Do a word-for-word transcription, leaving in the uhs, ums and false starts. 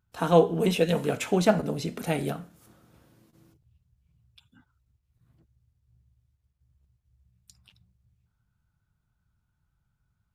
它和文学那种比较抽象的东西不太一样。